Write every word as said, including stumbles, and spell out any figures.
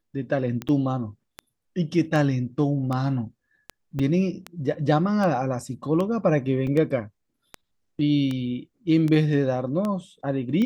de talento humano. ¿Y qué talento humano? Vienen, ya- llaman a, la a la psicóloga para que venga acá. Y, y en vez de darnos alegría,